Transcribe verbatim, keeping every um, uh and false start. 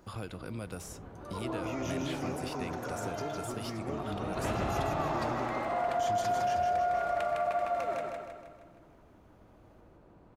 halt auch immer, dass jeder Mensch von sich denkt, dass er das Richtige macht oder das Richtige.